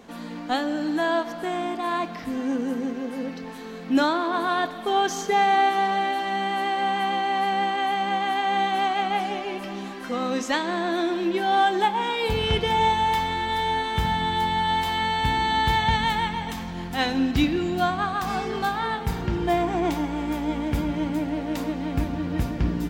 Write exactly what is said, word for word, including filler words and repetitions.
a love that I could not forsake, 'cause I'm your lady and you are my man.